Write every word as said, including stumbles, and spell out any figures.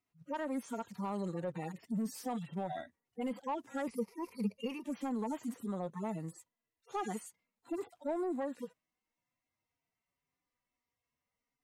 But it is stuck to call a little bit, and so much more. And it's all priced at fifty to eighty percent less than similar brands. Plus, it's only worth